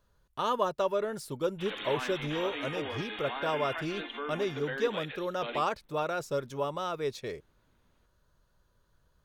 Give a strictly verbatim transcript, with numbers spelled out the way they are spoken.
આ વાતાવરણ સુગંધિત ઔષધિઓ અને ઘી પ્રગટાવવાથી અને યોગ્ય મંત્રોના પાઠ દ્વારા સર્જવામાં આવે છે.